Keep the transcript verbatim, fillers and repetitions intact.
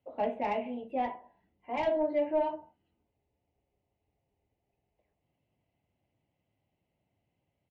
和小孩是一千。还有同学说。